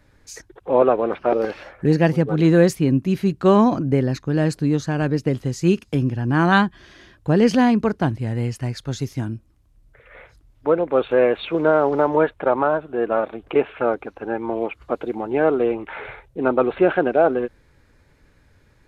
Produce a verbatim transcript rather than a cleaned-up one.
Hola, buenas tardes. Luis García Pulido es científico de la Escuela de Estudios Árabes del CSIC en Granada. ¿Cuál es la importancia de esta exposición? Bueno, pues es una, una muestra más de la riqueza que tenemos patrimonial en, en Andalucía en general.